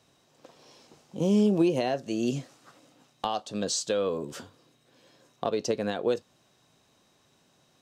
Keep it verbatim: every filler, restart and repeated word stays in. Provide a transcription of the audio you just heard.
And we have the Optimus stove. I'll be taking that with